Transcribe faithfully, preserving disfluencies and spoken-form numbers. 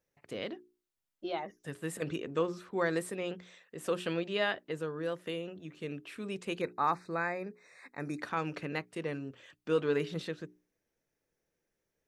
Yes. Just listen, those who are listening, the social media is a real thing. You can truly take it offline and become connected and build relationships with